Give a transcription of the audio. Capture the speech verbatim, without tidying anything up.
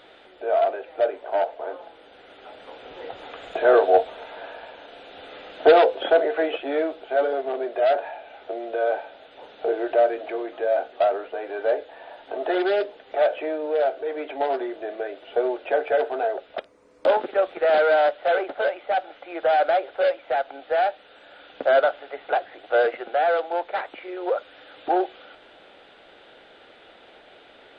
Yeah, on this bloody cough, man. Terrible. Well, sacrifice to you. Say hello, Mum and Dad. And uh, hope your dad enjoyed uh, Father's Day today. And David, catch you uh, maybe tomorrow evening, mate. So, ciao, ciao for now. Okie dokie there, uh, Terry. thirty-sevens to you there, mate. thirty-sevens there. Uh, that's the dyslexic version there. And we'll catch you... We'll...